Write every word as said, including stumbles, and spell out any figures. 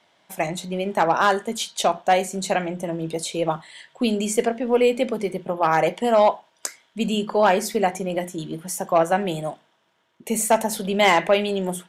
French diventava alta, cicciotta e sinceramente non mi piaceva, quindi se proprio volete potete provare, però vi dico ha i suoi lati negativi questa cosa, almeno testata su di me, poi minimo su